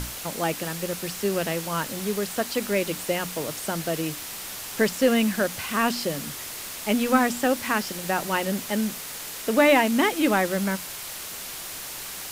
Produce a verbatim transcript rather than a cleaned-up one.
don't like, and I'm going to pursue what I want. And you were such a great example of somebody pursuing her passion. And you are so passionate about wine. And, and the way I met you, I remember